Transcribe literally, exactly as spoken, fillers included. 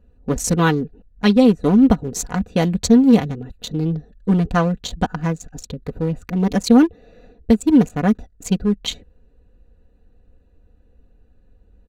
ወስኗል። አያይዞም በአሁኑ ሰዓት ያሉትን የዓለማችንን እውነታዎች በአሃዝ አስደግፎ ያስቀመጠ ሲሆን በዚህም መሰረት ሴቶች